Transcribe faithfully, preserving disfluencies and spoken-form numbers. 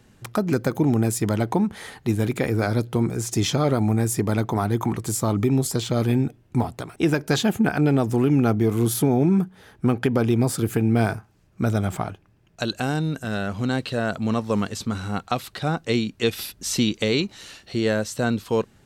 قد لا تكون مناسبة لكم، لذلك إذا أردتم استشارة مناسبة لكم عليكم الاتصال بمستشار معتمد. إذا اكتشفنا أننا ظلمنا بالرسوم من قبل مصرف ما، ماذا نفعل؟ الآن هناك منظمة اسمها أفكا، A F C A، هي stand for